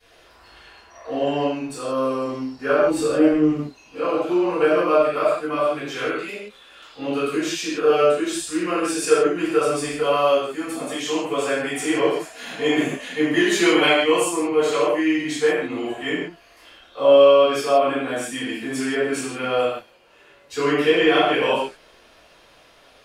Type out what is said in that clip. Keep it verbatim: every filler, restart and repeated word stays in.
Und ähm, wir haben uns im ja, Oktober, November mal gedacht, wir machen eine Charity. Und unter Twitch-Streamern äh, Twitch ist es ja üblich, dass man sich da vierundzwanzig Stunden vor seinem P C hockt, in den Bildschirm reingelassen und mal schaut, wie die Spenden hochgehen. Äh, das war aber nicht mein Stil. Ich bin so eher ein bisschen der Joey Kelly angehaucht.